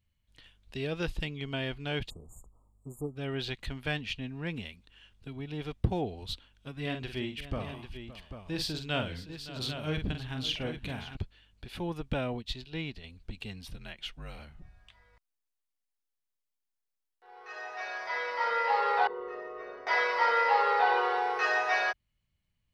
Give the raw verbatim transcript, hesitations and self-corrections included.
The other thing you may have noticed is that there is a convention in ringing that we leave a pause at the end of each bar. This is known as an open handstroke gap before the bell which is leading begins the next row.